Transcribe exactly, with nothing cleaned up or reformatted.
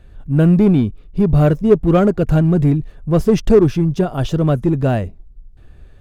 नंदिनी ही भारतीय पुराणकथांमधील वसिष्ठ ऋषींच्या आश्रमातील गाय.